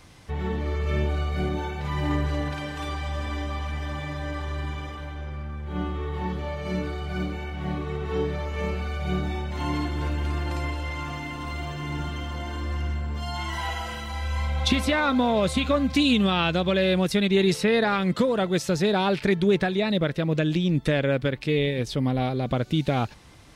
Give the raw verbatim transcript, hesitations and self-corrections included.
Ci siamo, si continua dopo le emozioni di ieri sera, ancora questa sera altre due italiane. Partiamo dall'Inter perché insomma la, la partita